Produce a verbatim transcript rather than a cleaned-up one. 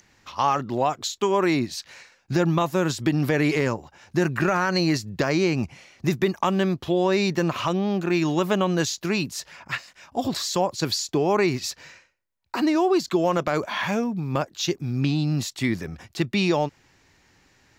Hard luck stories. Their mother's been very ill. Their granny is dying. They've been unemployed and hungry, living on the streets. All sorts of stories. And they always go on about how much it means to them to be on